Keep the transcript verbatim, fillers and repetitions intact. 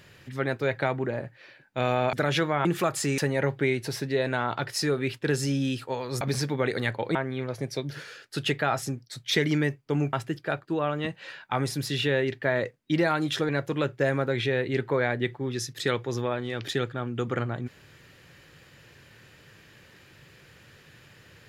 na to, jaká bude uh, dražová inflaci, ceně ropy, co se děje na akciových trzích, o, aby se pobavili o nějakou jednání, vlastně co, co čeká asi, co čelíme tomu nás teďka aktuálně a myslím si, že Jirka je ideální člověk na tohle téma, takže Jirko, já děkuju, že jsi přijal pozvání a přijel k nám do Brna.